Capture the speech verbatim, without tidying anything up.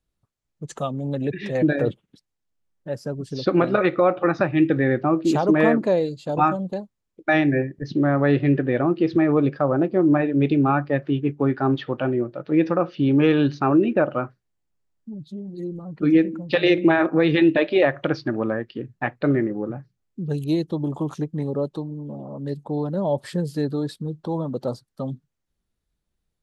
कुछ काम में लिप्त है नहीं, एक्टर, ऐसा कुछ सो लगता है। मतलब एक और थोड़ा सा हिंट दे देता हूँ कि शाहरुख इसमें खान का है, शाहरुख माँ, खान का है। नहीं नहीं, इसमें वही हिंट दे रहा हूँ कि इसमें वो लिखा हुआ है ना कि मैं, मेरी माँ कहती है कि कोई काम छोटा नहीं होता, तो ये थोड़ा फीमेल साउंड नहीं कर रहा? जी, मेरी माँ तो कहती ये, थी काम चलिए छोटा एक नहीं। मैं वही हिंट है कि एक्ट्रेस ने बोला है, कि एक्टर ने नहीं बोला है। भाई ये तो बिल्कुल क्लिक नहीं हो रहा, तुम अ, मेरे को है ना ऑप्शंस दे दो इसमें तो मैं बता सकता हूँ।